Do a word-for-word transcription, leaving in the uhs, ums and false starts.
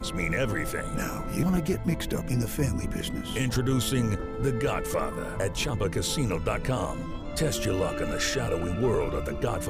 mean everything. Now, you want to get mixed up in the family business. Introducing The Godfather at Chumba Casino dot com. Test your luck in the shadowy world of The Godfather.